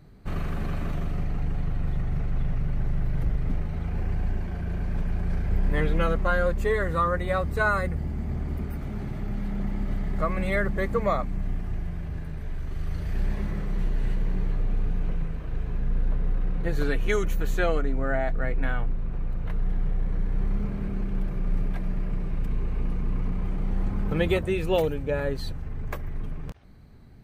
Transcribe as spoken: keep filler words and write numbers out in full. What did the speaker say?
There's another pile of chairs already outside. Coming here to pick them up. This is a huge facility we're at right now. Let me get these loaded, guys.